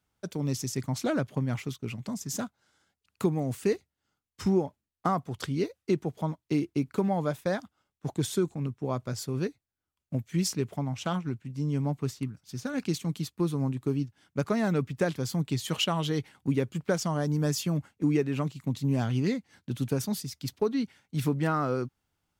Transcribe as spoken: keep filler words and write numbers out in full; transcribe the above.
à tourner ces séquences-là, la première chose que j'entends, c'est ça. Comment on fait pour, un, pour trier, et, pour prendre, et, et comment on va faire pour que ceux qu'on ne pourra pas sauver, on puisse les prendre en charge le plus dignement possible. C'est ça la question qui se pose au moment du Covid. Bah, quand il y a un hôpital, de toute façon, qui est surchargé, où il n'y a plus de place en réanimation, et où il y a des gens qui continuent à arriver, de toute façon, c'est ce qui se produit. Il faut bien... Euh,